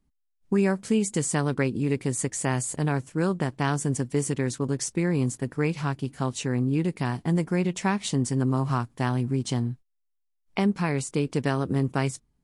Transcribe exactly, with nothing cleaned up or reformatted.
We are pleased to celebrate Utica's success and are thrilled that thousands of visitors will experience the great hockey culture in Utica and the great attractions in the Mohawk Valley region. Empire State Development Vice